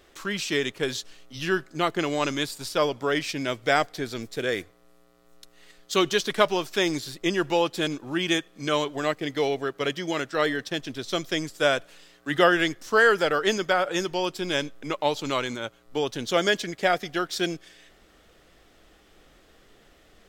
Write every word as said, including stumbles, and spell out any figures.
appreciate it because you're not going to want to miss the celebration of baptism today. So just a couple of things in your bulletin, read it, know it, we're not going to go over it, but I do want to draw your attention to some things that regarding prayer that are in the in the bulletin and also not in the bulletin. So I mentioned Kathy Dirksen.